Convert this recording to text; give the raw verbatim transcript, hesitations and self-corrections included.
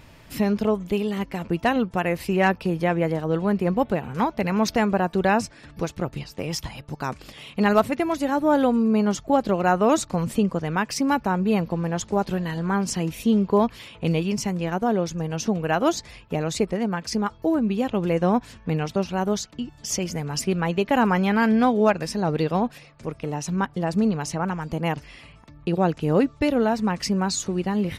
Centro de la capital. Parecía que ya había llegado el buen tiempo, pero no, tenemos temperaturas pues propias de esta época. En Albacete hemos llegado a los menos cuatro grados, con cinco de máxima, también con menos cuatro en Almansa y cinco. En Ellín se han llegado a los menos un grados y a los siete de máxima, o en Villarrobledo, menos dos grados y seis de máxima. Y de cara a mañana no guardes el abrigo, porque las, las mínimas se van a mantener igual que hoy, pero las máximas subirán ligeramente.